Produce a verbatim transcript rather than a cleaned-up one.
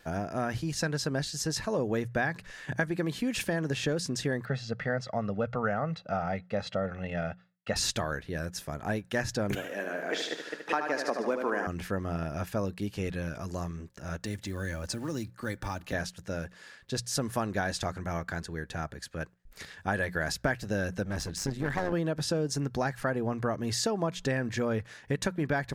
Uh, uh, he sent us a message that says, "Hello, Waveback. I've become a huge fan of the show since hearing Chris's appearance on the Whip Around. Uh, I guest starred on a uh, guest starred. Yeah, that's fun. I guest on a, a, a podcast called The Whip Around from a, a fellow Geekade uh, alum, uh, Dave Diorio. It's a really great podcast with uh, just some fun guys talking about all kinds of weird topics, but I digress. Back to the, the message. Since your Halloween episodes and the Black Friday one brought me so much damn joy, it took me back to